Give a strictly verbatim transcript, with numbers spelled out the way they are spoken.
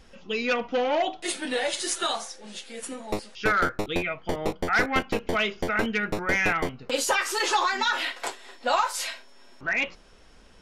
Leopold? Ich bin der echte Stas und ich geh jetzt nach Hause. Sure, Leopold. I want to play Thunderground. Ich sag's nicht noch einmal. Los! Let's